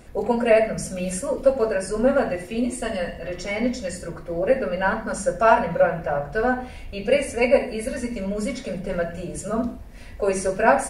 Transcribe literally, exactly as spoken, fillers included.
U konkretnom smislu to podrazumeva definisanje rečenične strukture dominantno sa parnim brojem taktova i pre svega izrazitim muzičkim tematizmom koji se u praksi